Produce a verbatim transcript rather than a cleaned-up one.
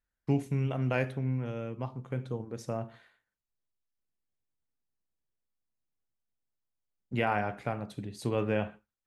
Stufenanleitung äh, machen könnte, um besser. Ja, ja, klar, natürlich. Sogar sehr.